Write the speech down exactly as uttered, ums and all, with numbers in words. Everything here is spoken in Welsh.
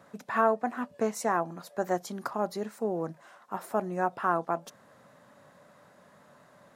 Bydd pawb yn hapus iawn os byddet ti'n codi'r ffôn a ffonio pawb adre.